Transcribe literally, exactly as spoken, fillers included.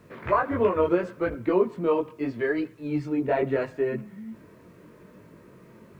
A lot of people don't know this, but goat's milk is very easily digested.